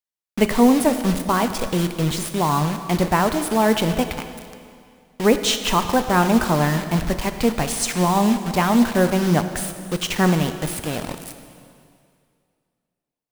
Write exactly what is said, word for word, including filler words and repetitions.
The cones are from five to eight inches long and about as large in thickness. Rich chocolate brown in color and protected by strong, down-curving nooks which terminate the scales.